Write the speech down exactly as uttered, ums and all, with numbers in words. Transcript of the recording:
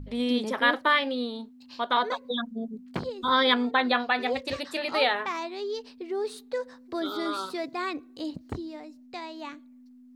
Di Jakarta ini, kotak-kotak yang heeh, yang panjang-panjang, kecil-kecil itu ya? برای رشد و بزرگ شدن احتیاج دارم.